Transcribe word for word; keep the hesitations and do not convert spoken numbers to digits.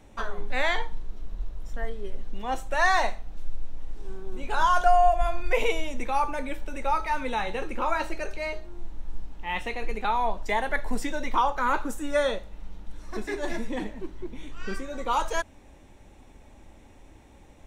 हैं? सही है, मस्त है। दिखा दो मम्मी, दिखाओ अपना गिफ्ट तो दिखाओ, क्या मिला इधर दिखाओ, ऐसे करके ऐसे करके दिखाओ, चेहरे पे खुशी तो दिखाओ, कहाँ खुशी है, खुशी तो खुशी तो दिखाओ चेहरे।